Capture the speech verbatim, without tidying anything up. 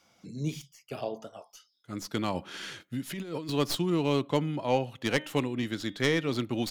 nicht gehalten hat. Ganz genau. Wie viele unserer Zuhörer kommen auch direkt von der Universität oder sind berufstätig